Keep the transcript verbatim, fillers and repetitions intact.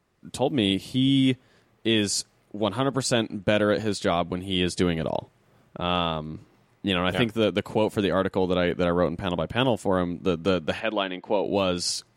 told me he is one hundred percent better at his job when he is doing it all. Um, you know, and I yeah. think the, the quote for the article that I that I wrote in Panel by Panel for him, the, the, the headlining quote was,